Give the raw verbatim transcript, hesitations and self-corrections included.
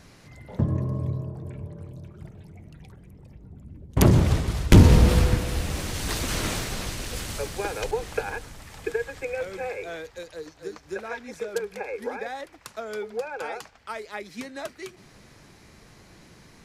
Well, what's that? Is everything okay? Um, uh, uh, uh, the, the line is um, okay, really right? bad. Um, Werner? I, I, I hear nothing.